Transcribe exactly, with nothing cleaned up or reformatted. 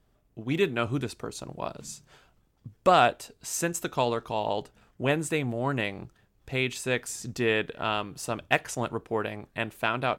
we didn't know who this person was. But since the caller called, Wednesday morning, Page Six did um, some excellent reporting and found out